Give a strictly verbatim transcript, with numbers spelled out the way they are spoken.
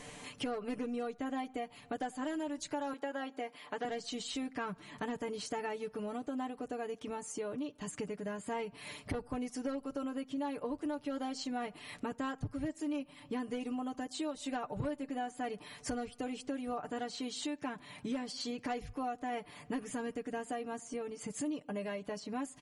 今日恵みをいただいて、またさらなる力をいただいて、新しい習慣、あなたに従い行くものとなることができますように助けてください。今日ここに集うことのできない多くの兄弟姉妹、また特別に病んでいる者たちを主が覚えてくださり、その一人一人を新しい習慣、癒し、回復を与え、慰めてくださいますように切にお願いいたします。